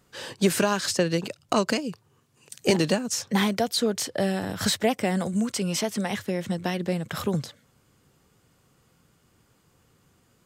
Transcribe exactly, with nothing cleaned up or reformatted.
je vragen stellen, denk je, oké, okay, inderdaad. Ja, nou, dat soort uh, gesprekken en ontmoetingen zetten me echt weer met beide benen op de grond.